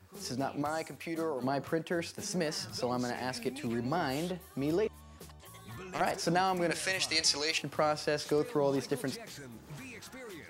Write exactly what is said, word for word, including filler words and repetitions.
This is not my computer or my printer, it's the Smith's, so I'm going to ask it to remind me later. All right, so now I'm going to finish the installation process, go through all these different